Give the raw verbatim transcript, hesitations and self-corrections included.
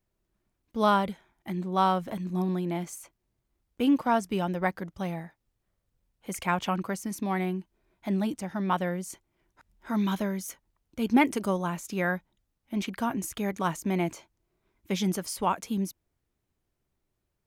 Blood and love and loneliness. Bing Crosby on the record player. His couch on Christmas morning, and late to her mother's. Her mother's. They'd meant to go last year, and she'd gotten scared last minute. Visions of SWAT teams